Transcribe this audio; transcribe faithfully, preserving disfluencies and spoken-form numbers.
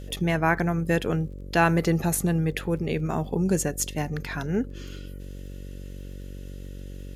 mehr wahrgenommen wird und da mit den passenden Methoden eben auch umgesetzt werden kann.